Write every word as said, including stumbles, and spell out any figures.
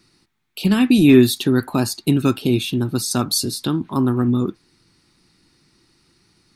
Can I be used to request invocation of a subsystem on the remote?